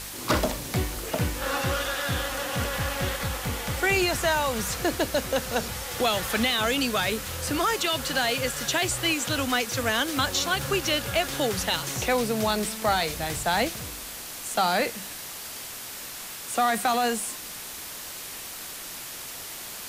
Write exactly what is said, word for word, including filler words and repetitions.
Free yourselves. Well, for now anyway. So my job today is to chase these little mates around, much like we did at Paul's house. Kills in one spray, they say. So, sorry, fellas.